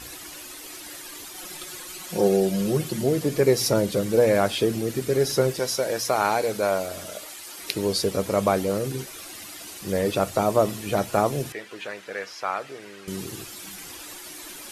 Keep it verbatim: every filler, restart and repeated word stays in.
Oh, muito, muito interessante, André. Achei muito interessante essa, essa área da, que você está trabalhando, né? Já estava já tava um tempo já interessado em